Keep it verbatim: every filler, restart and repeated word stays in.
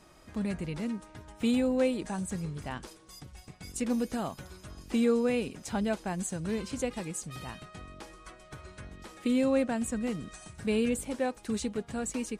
보내드리는 브이오에이 방송입니다. 지금부터 브이오에이 저녁 방송을 시작하겠습니다. 브이오에이 방송은 매일 새벽 두 시부터 세 시까지